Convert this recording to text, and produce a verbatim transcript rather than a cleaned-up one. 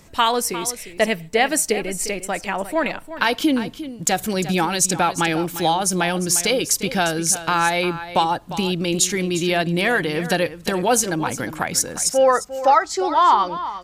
policies, policies that have devastated, devastated states like California. Like California. I can, I can definitely be honest, be honest about my own about flaws and my own mistakes, mistakes because, because I bought, bought the mainstream media narrative that it, there wasn't a migrant crisis. For far too long,